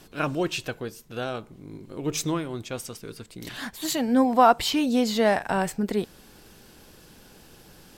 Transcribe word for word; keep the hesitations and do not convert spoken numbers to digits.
рабочий такой, да, ручной, он часто остается в тени. Слушай, ну вообще есть же, а, смотри,